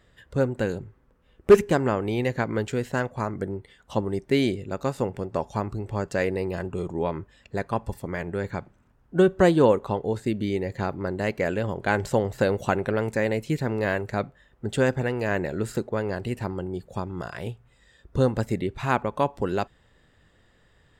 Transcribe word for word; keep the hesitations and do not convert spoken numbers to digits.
เพิ่มเติมพฤติกรรมเหล่านี้นะครับมันช่วยสร้างความเป็นคอมมูนิตี้แล้วก็ส่งผลต่อความพึงพอใจในงานโดยรวมและก็ performance ด้วยครับโดยประโยชน์ของ โอ ซี บี นะครับมันได้แก่เรื่องของการส่งเสริมขวัญกำลังใจในที่ทำงานครับมันช่วยให้พนักงานเนี่ยรู้สึกว่างานที่ทำมันมีความหมายเพิ่มประสิทธิภาพแล้วก็ผลลัพธ์